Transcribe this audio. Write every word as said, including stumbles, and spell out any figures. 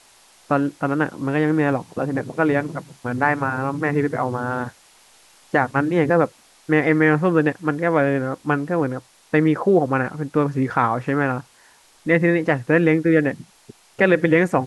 ตอนตอนนั้นอ่ะมันก็ยังไม่มีอะไรหรอกแล้วทีเนี้ยมันก็เลี้ยงแบบเหมือนได้มาแล้วแม่ที่ไปเอามาจากนั้นเนี่ยก็แบบแมวไอแมวส้มตัวเนี้ยมันก็เลยนะมันก็เหมือนกับไปมีคู่ของมันอ่ะเป็นตัวสีขาวใช่ไหมล่ะเนี่ยทีนี้จากเลี้ยงตัวเดียวเนี่ยก็เลยไปเลี้ยงสอง